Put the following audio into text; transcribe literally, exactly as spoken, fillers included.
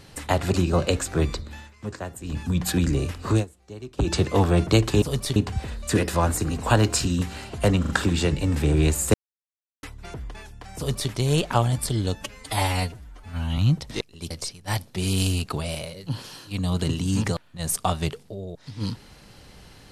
Advert legal expert Motlatsi Moitswile, who has dedicated over a decade to advancing equality and inclusion in various sectors. So today I wanted to look at, right, that big word, you know, the legalness of it all. Mm-hmm.